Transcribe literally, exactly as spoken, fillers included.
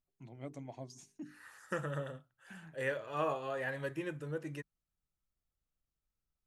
دمياط المحافظة. هي اه اه يعني مدينة دمياط الجديدة.